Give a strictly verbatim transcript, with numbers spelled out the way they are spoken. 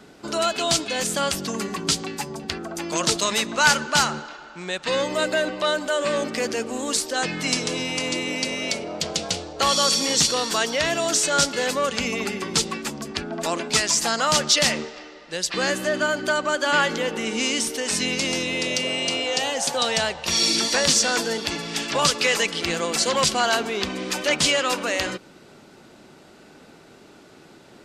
¿Dónde estás tú? Corto mi barba, me pongo aquel pantalón que te gusta a ti. Todos mis compañeros han de morir, porque esta noche, después de tanta batalla, dijiste sí. Estoy aquí pensando en ti, porque te quiero solo para mí, te quiero ver.